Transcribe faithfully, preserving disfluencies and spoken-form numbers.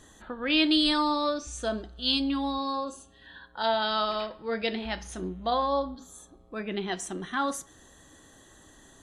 perennials, some annuals. Uh, we're going to have some bulbs. We're going to have some house